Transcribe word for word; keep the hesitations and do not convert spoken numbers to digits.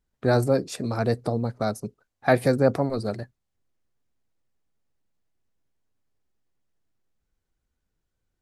Biraz da şey, maharetli olmak lazım. Herkes de yapamaz öyle.